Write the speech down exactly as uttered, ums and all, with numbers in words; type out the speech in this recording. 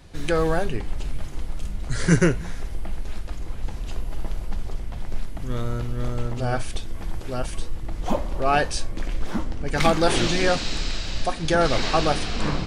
Go around you. Run, run. Left. Left. Right. Make a hard left into here. Fucking get over. Hard left.